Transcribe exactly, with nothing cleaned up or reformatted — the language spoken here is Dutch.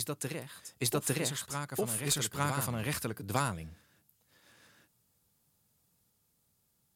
Is dat terecht? Is dat terecht? Is er sprake van, of een, is er sprake van een rechterlijke dwaling?